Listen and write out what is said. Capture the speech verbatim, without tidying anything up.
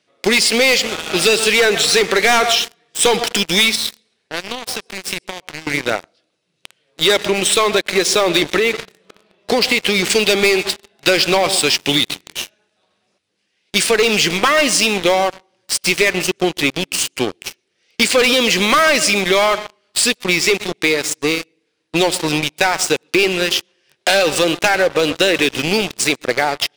Por isso mesmo, os açorianos desempregados são, por tudo isso, a nossa principal prioridade. E a promoção da criação de emprego constitui o fundamento das nossas políticas. E faremos mais e melhor se tivermos o contributo de todos. E faríamos mais e melhor se, por exemplo, o P S D não se limitasse apenas a levantar a bandeira do número de desempregados